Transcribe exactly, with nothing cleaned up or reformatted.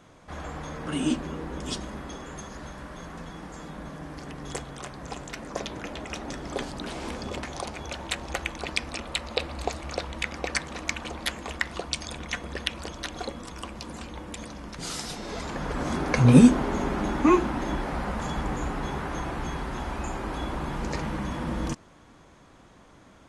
But he, he... Can he eat? Hmm?